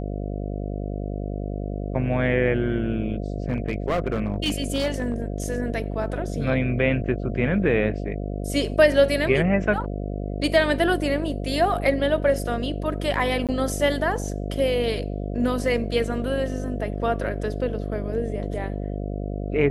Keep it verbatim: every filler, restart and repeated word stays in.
Como el sesenta y cuatro, ¿no? Sí, sí, sí, el sesenta y cuatro, sí. No inventes, tú tienes de ese. Sí, pues lo tiene mi tío. Esa... Literalmente lo tiene mi tío, él me lo prestó a mí porque hay algunos Zeldas que, no sé, empiezan desde sesenta y cuatro, entonces pues los juego desde allá.